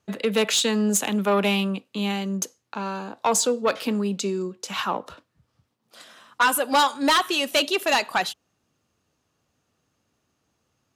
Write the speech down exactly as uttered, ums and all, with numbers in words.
evictions and voting, and uh, also what can we do to help? Awesome. Well, Matthew, thank you for that question.